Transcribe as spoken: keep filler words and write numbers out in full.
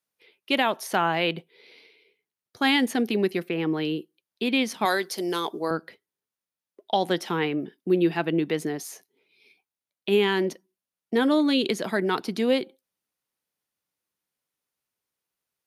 Get outside, plan something with your family. It is hard to not work all the time when you have a new business. And not only is it hard not to do it,